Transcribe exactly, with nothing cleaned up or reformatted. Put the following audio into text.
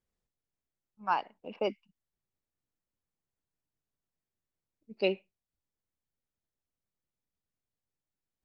Vale, perfecto. Ok.